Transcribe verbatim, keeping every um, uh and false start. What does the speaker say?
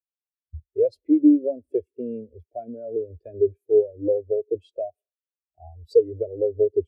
The S P D one fifteen is primarily intended for low voltage stuff. Um, say you've got a low voltage